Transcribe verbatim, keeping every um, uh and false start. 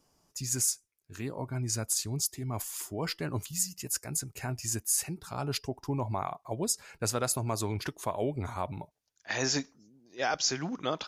dieses Reorganisationsthema vorstellen und wie sieht jetzt ganz im Kern diese zentrale Struktur nochmal aus, dass wir das nochmal so ein Stück vor Augen haben? Also ja, absolut. Ne?